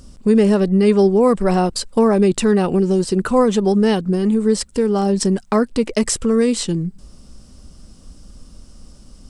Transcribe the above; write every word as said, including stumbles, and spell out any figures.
We may have a naval war, perhaps, or I may turn out one of those incorrigible madmen who risk their lives in Arctic exploration.